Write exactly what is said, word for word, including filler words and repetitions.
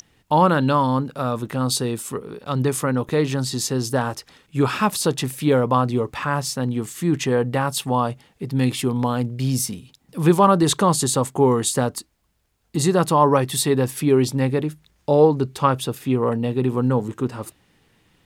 On and on, uh, we can say for, on different occasions, he says that you have such a fear about your past and your future, that's why it makes your mind busy. We want to discuss this, of course, that is it at all right to say that fear is negative? All the types of fear are negative, or no, we could have